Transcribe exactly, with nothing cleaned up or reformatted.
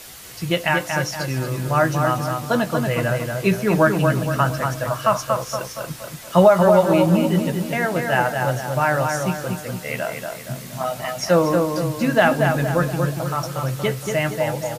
to get access to large amounts of clinical data if you're working in the context of a hospital system. However, what we needed to pair with that was viral sequencing data. Um, and so to do that, we've been working with the hospital to get samples